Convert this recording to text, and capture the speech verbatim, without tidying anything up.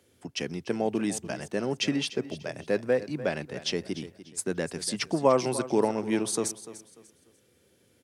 в учебните модули с БНТ на училище по БНТ две и БНТ четири. Следете всичко важно за коронавируса